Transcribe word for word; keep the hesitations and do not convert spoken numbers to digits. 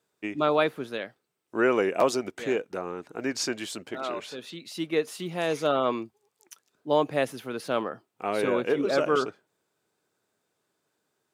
My wife was there. Really? I was in the pit, yeah. Don. I need to send you some pictures. Oh, so she she gets she has um lawn passes for the summer. Oh so yeah. if it you ever actually...